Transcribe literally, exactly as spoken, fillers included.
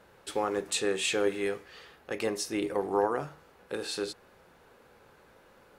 Just wanted to show you against the Aurora. This is